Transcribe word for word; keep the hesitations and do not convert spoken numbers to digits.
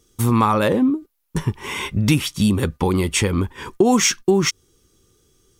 V malém? Dychtíme po něčem. Už, už.